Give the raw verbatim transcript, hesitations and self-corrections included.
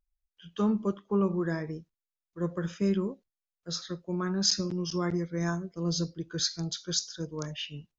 Tothom pot col·laborar-hi, però per fer-ho es recomana ser un usuari real de les aplicacions que es tradueixin.